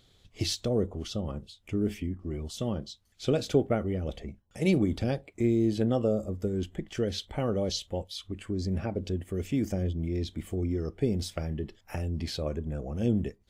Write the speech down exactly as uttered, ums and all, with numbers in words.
historical science to refute real science. So let's talk about reality. Eniwetok is another of those picturesque paradise spots which was inhabited for a few thousand years before Europeans found it and decided no one owned it.